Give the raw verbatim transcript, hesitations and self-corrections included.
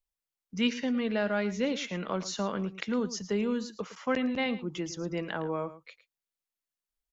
Defamiliarization also includes the use of foreign languages within a work.